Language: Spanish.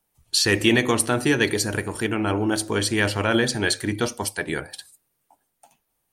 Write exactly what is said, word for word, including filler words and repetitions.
Se tiene constancia de que se recogieron algunas poesías orales en escritos posteriores.